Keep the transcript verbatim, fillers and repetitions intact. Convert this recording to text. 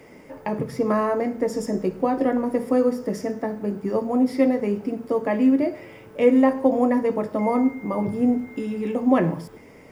Aproximadamente sesenta y cuatro armas de fuego y setecientas veintidós municiones de distinto calibre en las comunas de Puerto Montt, Maullín y Los Muermos.